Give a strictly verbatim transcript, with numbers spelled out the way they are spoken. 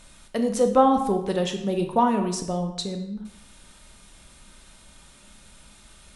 and it said Barthorpe that I should make inquiries about him.